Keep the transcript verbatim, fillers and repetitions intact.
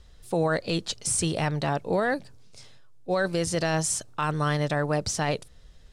for h c m dot org or visit us online at our website.